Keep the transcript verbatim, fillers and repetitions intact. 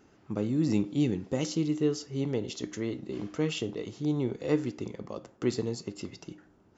By using even patchy details, he managed to create the impression that he knew everything about the prisoner's activity.